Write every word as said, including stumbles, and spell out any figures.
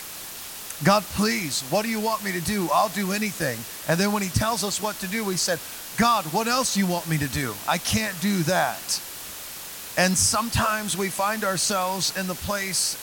God, please, what do you want me to do? I'll do anything. And then when he tells us what to do, we said, God, what else do you want me to do? I can't do that. And sometimes we find ourselves in the place